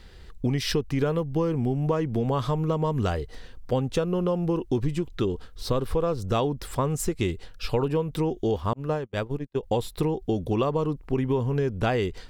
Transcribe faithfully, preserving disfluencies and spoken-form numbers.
উনিশশো তিরানব্বইয়ের মুম্বাই বোমা হামলা মামলায় পঞ্চান্ন নম্বর অভিযুক্ত সরফরাজ দাউদ ফান্সেকে ষড়যন্ত্র ও হামলায় ব্যবহৃত অস্ত্র ও গোলাবারুদ পরিবহনের দায়ে